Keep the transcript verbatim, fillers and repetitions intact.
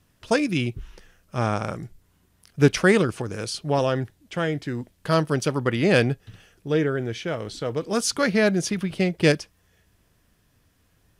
play the um, the trailer for this while I'm trying to conference everybody in later in the show. So, but let's go ahead and see if we can't get